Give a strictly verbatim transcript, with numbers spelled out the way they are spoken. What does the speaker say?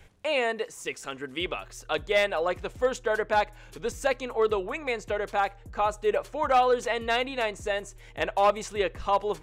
and six hundred V-Bucks. Again, like the first starter pack, the second or the Wingman starter pack costed four dollars and ninety-nine cents, and obviously a couple of